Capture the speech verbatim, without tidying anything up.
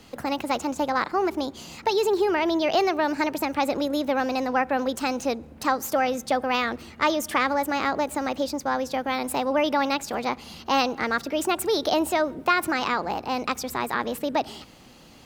the clinic because I tend to take a lot home with me. But using humor, I mean, you're in the room one hundred percent present. We leave the room, and in the workroom, we tend to tell stories, joke around. I use travel as my outlet, so my patients will always joke around and say, well, where are you going next, Georgia? And I'm off to Greece next week. And so that's my outlet, and exercise, obviously. But